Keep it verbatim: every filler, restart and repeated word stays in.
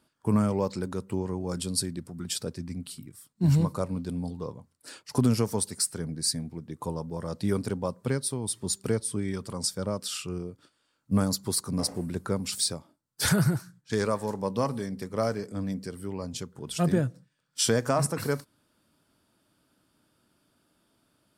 Cu noi a luat legătură o agenție de publicitate din Kiev, uh-huh. și măcar nu din Moldova. Și cu dânsul a fost extrem de simplu de colaborat. Eu am întrebat prețul, a spus prețul, eu transferat și noi am spus când ați publicăm și vsea. Și era vorba doar de o integrare în interviul la început. Știi? Abia. Și e că asta cred